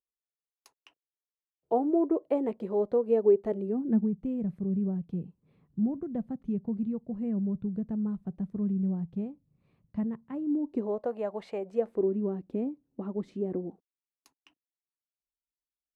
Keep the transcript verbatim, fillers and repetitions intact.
O mũndũ ena kĩhoto gĩa gwĩtanio na gwĩtĩĩra bũrũri wake. Mũndũ ndabatiĩ kũgirio kũheo motungata ma bata bũrũri-inĩ wake kana aimwo kĩhoto gĩa gũcenjia bũrũri wake wa gũciarwo.